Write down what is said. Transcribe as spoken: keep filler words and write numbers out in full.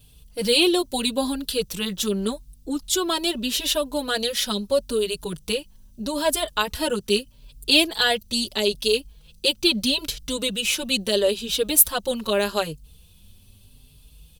Rail ও পরিবহন ক্ষেত্রের জন্য উচ্চমানের বিশেষজ্ঞমানের সম্পদ তৈরি করতে দুহাজার আঠারোতে এনআরটিআইকে একটি ডিমড টু বি বিশ্ববিদ্যালয় হিসেবে স্থাপন করা হয়।